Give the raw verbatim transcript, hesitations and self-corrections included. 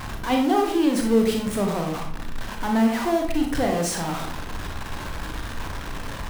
I know he is looking for her, and I hope he clears her.